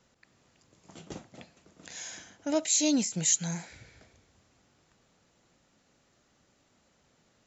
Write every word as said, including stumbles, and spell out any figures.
вообще не смешно